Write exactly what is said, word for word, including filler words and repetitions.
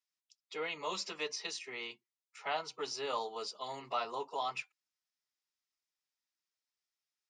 During most of its history, Trans-Brazil was owned by local entrepreneurs.